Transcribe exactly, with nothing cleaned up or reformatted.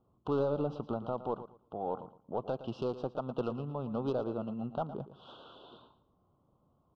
pude haberla suplantado por, por otra que hiciera exactamente lo mismo y no hubiera habido ningún cambio.